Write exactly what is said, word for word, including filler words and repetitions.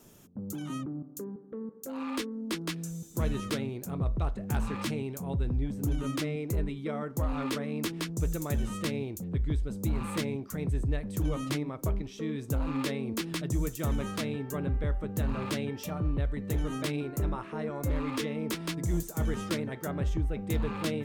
Bright as rain, I'm about to ascertain all the news in the domain and the yard where I reign. But to my disdain, the goose must be insane. Cranes his neck to obtain my fucking shoes, not in vain. I do a John McClane, running barefoot down the lane. Shot and everything remain. Am I high on Mary Jane? The goose I restrain, I grab my shoes like David Blaine.